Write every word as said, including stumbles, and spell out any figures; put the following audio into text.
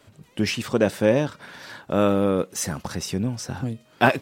de chiffre d'affaires. Euh, c'est impressionnant, ça. Oui. Ah,